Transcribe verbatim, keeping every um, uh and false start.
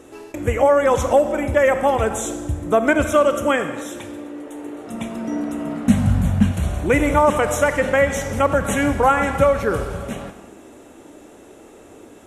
The Orioles' opening day opponents, the Minnesota Twins. Leading off at second base, number two, Brian Dozier.